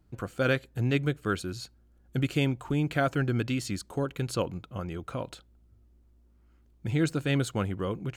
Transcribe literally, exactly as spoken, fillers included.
prophetic, enigmatic verses and became Queen Catherine de' Medici's court consultant on the occult. And here's the famous one he wrote, which